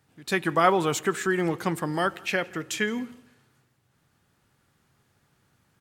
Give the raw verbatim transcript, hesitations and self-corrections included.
If you take your Bibles, our scripture reading will come from Mark chapter two.